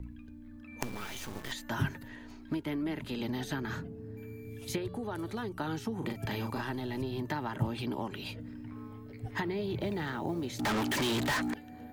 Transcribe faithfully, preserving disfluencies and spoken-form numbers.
Omaisuudestaan. Miten merkillinen sana. Se ei kuvannut lainkaan suhdetta, joka hänellä niihin tavaroihin oli. Hän ei enää omistanut niitä.